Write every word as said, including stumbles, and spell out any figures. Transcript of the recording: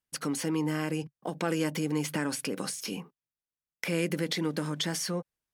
v seminári o paliatívnej starostlivosti. Kate väčšinu toho času